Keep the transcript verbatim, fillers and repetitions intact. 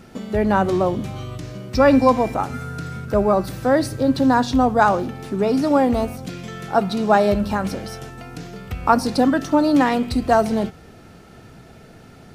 they're not alone. Join Globalthon, the world's first international rally to raise awareness of G Y N cancers. On September twenty-ninth, two thousand